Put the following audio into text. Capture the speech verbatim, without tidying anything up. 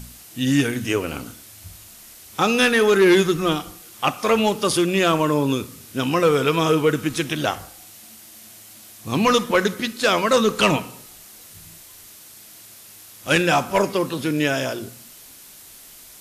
ഈ എഴുതിയവനാണ്. അങ്ങനെ ഒരു എഴുതുന്ന അത്ര മൂത്ത സുന്നിയാവണമെന്ന് നമ്മളെ ഉലമാവ് പഠിപ്പിച്ചിട്ടില്ല. നമ്മൾ പഠിപ്പിച്ച് അവിടെ നിൽക്കണം. അതിൻ്റെ അപ്പുറത്തോട്ട് സുന്നിയായാൽ